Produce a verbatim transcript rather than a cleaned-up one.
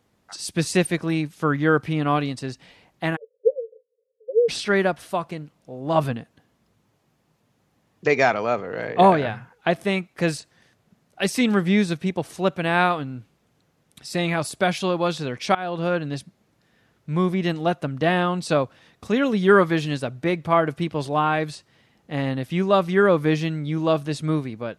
specifically for European audiences, and I'm straight up fucking loving it. They gotta love it, right? Oh yeah, yeah. I think because I've seen reviews of people flipping out and saying how special it was to their childhood, and this movie didn't let them down. So clearly Eurovision is a big part of people's lives, and if you love Eurovision, you love this movie. But